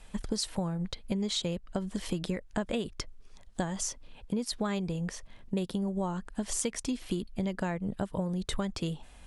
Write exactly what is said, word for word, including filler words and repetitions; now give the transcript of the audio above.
was formed in the shape of the figure of eight, thus, in its windings, making a walk of sixty feet in a garden of only twenty.